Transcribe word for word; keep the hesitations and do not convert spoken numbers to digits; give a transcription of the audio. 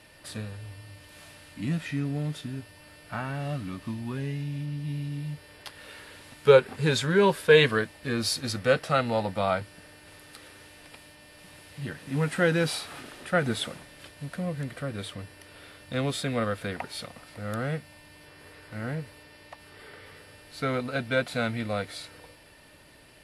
If you want to, I'll look away. But his real favorite is, is a bedtime lullaby. Here, you want to try this? Try this one. Come over and try this one. And we'll sing one of our favorite songs. Alright? Alright? So at, at bedtime he likes